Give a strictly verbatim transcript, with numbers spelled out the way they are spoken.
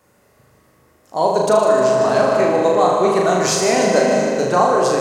All the daughters are like, okay, well, we can understand that the daughters